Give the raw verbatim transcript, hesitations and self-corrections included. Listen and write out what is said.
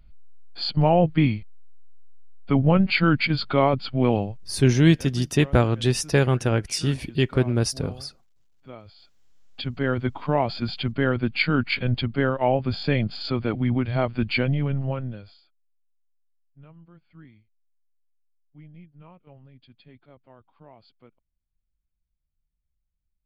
Small b. The one church is God's will. Ce jeu est édité par Jester Interactive et Codemasters. Thus, to bear the cross is to bear the church and to bear all the saints so that we would have the genuine oneness. Number three. We need not only to take up our cross but